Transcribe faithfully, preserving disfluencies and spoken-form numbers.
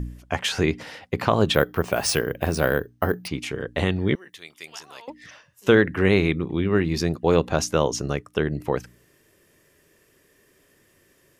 actually a college art professor as our art teacher, and we were doing things wow. in like third grade. We were using oil pastels in like third and fourth.